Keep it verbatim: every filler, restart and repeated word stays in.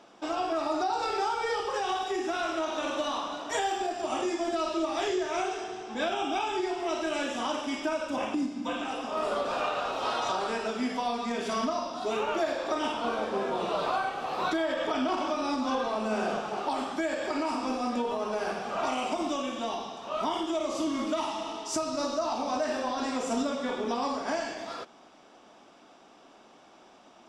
सल्लल्लाहु अलैहि वसल्लम के गुलाम हैं।